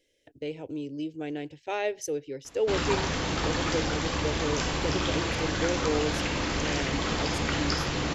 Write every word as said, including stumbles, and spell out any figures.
They helped me leave my nine to five. So if you're still working, or if you're a mortgage broker, get interested in your goals and execute